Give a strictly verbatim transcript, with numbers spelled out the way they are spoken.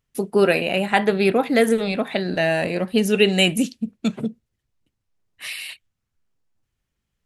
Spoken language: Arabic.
في الكورة يعني اي حد بيروح لازم يروح ال... يروح يزور النادي.